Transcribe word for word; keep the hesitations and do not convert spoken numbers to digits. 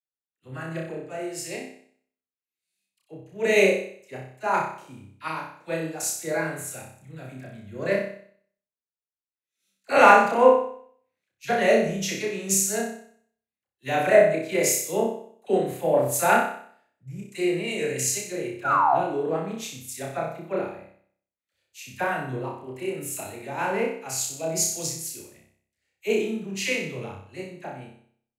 lo mandi a quel paese, oppure ti attacchi a quella speranza di una vita migliore. Tra l'altro, Janelle dice che Vince le avrebbe chiesto con forza di tenere segreta la loro amicizia particolare, citando la potenza legale a sua disposizione e inducendola lentamente